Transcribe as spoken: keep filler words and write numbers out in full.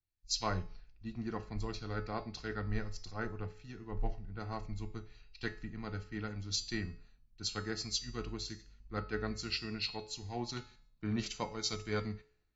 zwei. Liegen jedoch von solcherlei Datenträgern mehr als drei oder vier über Wochen in der Hafensuppe, steckt wie immer der Fehler im System. Des Vergessens überdrüssig bleibt der ganze schöne Schrott zu Hause, will nicht veräußert werden,